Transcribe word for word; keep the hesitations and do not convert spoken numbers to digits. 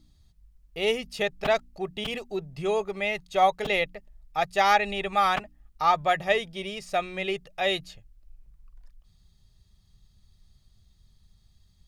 एहि क्षेत्रक कुटीर उद्योगमे चॉकलेट, अचार निर्माण आ बढ़इगिरी सम्मिलित अछि।